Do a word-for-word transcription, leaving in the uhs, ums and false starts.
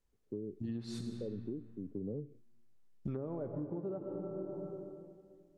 Você Isso. Não, não, é por conta da...